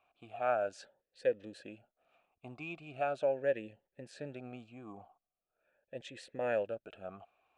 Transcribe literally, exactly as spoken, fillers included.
"He has," said Lucy. "Indeed he has already, in sending me you." And she smiled up at him.